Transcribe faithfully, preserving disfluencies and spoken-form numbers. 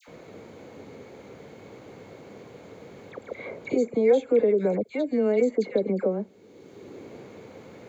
Песня «Я скоро ребенок» Лариса Черникова.